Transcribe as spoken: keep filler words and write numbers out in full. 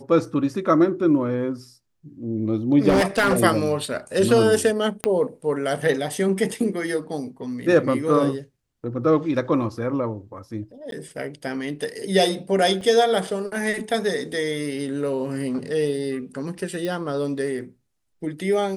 pues turísticamente no es, no es muy No es tan llamativa, digamos. famosa. Eso No, debe no. ser más por, por la relación que tengo yo con, con Sí, mis de amigos de pronto, allá. de pronto ir a conocerla o así. Exactamente. Y ahí, por ahí quedan las zonas estas de, de los, en- eh, ¿cómo es que se llama? Donde cultivan